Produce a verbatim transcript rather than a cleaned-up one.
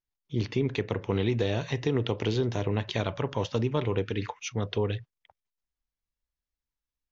Il team che propone l'idea è tenuto a presentare una chiara proposta di valore per il consumatore.